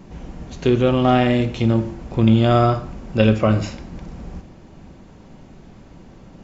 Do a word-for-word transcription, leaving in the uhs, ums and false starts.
Studioline Kinokuniya Delifrance